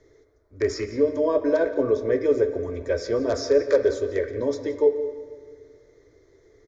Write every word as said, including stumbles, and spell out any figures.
Decidió no hablar con los medios de comunicación acerca de su diagnóstico.